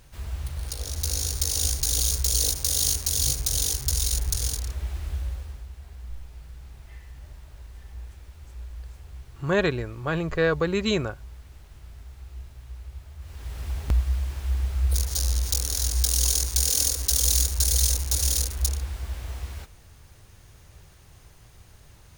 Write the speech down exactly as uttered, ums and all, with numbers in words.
Мэрилин — маленькая балерина.